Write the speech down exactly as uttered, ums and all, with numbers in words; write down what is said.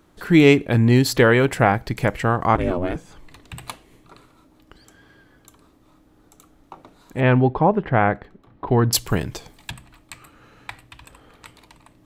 Create a new stereo track to capture our audio with. And we'll call the track Chords Print.